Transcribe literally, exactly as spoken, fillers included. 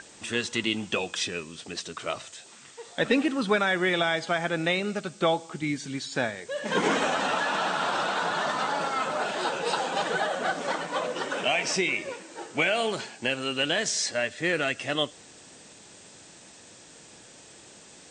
Interested in dog shows, Mister Croft? I think it was when I realized I had a name that a dog could easily say. I see. Well, nevertheless, I fear I cannot